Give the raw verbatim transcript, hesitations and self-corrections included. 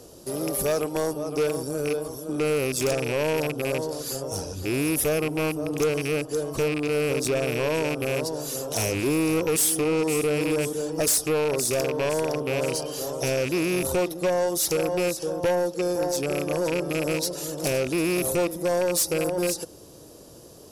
فرمانده کل جهان است، علی فرمانده کل جهان است، علی اسطوره عصر و زمان است، علی خود قاسم باغ جنان است، علی خود قاسم